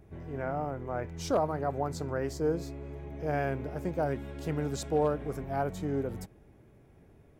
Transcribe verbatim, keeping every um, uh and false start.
you know, and like, sure, I'm like, I've won some races, and I think I came into the sport with an attitude of